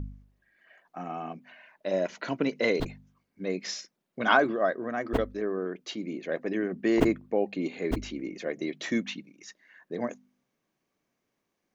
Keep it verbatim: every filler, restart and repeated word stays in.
Um, if company A makes, when I grew right, when I grew up, there were T Vs, right? But they were big, bulky, heavy T Vs, right? They were tube T Vs. They weren't